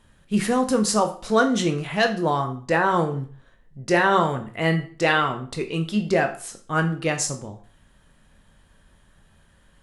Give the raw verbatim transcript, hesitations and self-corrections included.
He felt himself plunging headlong down, down, and down to inky depths unguessable.